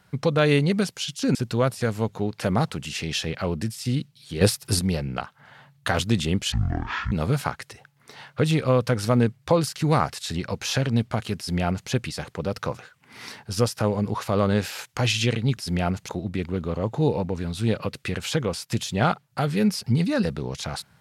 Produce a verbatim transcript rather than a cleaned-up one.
Podaję nie bez przyczyn. Sytuacja wokół tematu dzisiejszej audycji jest zmienna. Każdy dzień przynosi nowe fakty. Chodzi o tak zwany Polski Ład, czyli obszerny pakiet zmian w przepisach podatkowych. Został on uchwalony w październiku zmian w ubiegłego roku, obowiązuje od pierwszego stycznia, a więc niewiele było czasu